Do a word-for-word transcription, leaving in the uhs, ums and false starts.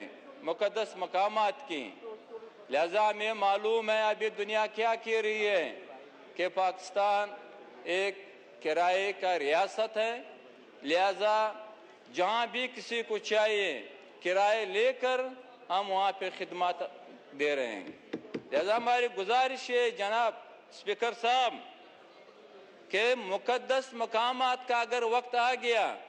मुकद्दस मकामात की। लिहाजा हमें मालूम है अभी दुनिया क्या कह रही है कि पाकिस्तान एक किराए का रियासत है, लिहाजा जहाँ भी किसी को चाहिए किराए लेकर हम वहाँ पे खिदमत दे रहे हैं। लिहाजा हमारी गुजारिश है जनाब स्पीकर साहब के मुकद्दस मकामात का अगर वक्त आ गया